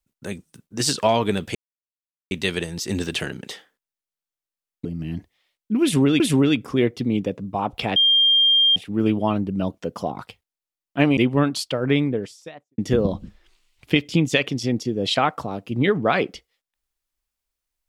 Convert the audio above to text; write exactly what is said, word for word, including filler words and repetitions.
like this is all going to pay dividends into the tournament. Man, it was really it was really clear to me that the Bobcats really wanted to milk the clock. I mean, they weren't starting their set until fifteen seconds into the shot clock, and you're right.